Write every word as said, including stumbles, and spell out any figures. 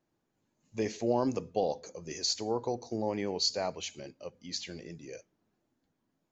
They form the bulk of the historical colonial establishment of eastern India.